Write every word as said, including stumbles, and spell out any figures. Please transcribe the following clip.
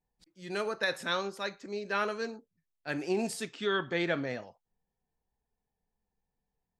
You know what that sounds like to me, Donovan? An insecure beta male.